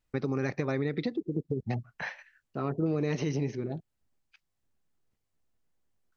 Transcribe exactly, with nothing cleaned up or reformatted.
আমি তো মনে রাখতে পারবি না পিঠে, তুই শুধু খেয়ে যা। তো আমার শুধু মনে আছে এই জিনিসগুলা।